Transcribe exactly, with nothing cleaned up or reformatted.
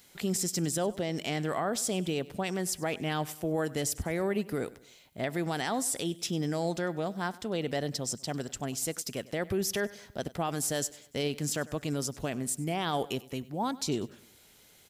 booking system is open, and there are same-day appointments right now for this priority group. Everyone else eighteen and older will have to wait a bit until September the twenty-sixth to get their booster, but the province says they can start booking those appointments now if they want to.